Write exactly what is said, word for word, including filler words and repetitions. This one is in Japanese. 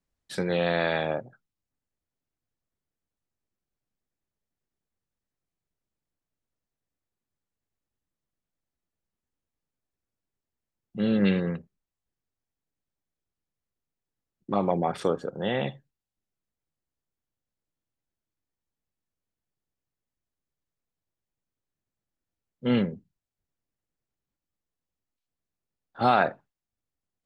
ですね。うん。まあまあまあ、そうですよね。うん。はい。